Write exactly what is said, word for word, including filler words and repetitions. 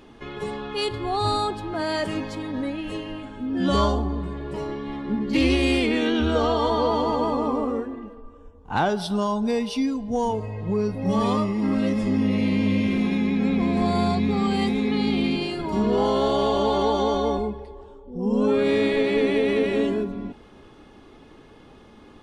It won't matter to me, Lord, dear Lord, as long as you walk with walk me. With me. Walk with me. Walk with me.